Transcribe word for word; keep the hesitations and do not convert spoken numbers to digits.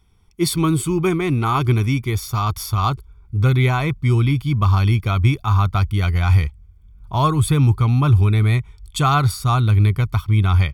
اس منصوبے میں ناگ ندی کے ساتھ ساتھ دریائے پیولی کی بحالی کا بھی احاطہ کیا گیا ہے اور اسے مکمل ہونے میں چار سال لگنے کا تخمینہ ہے۔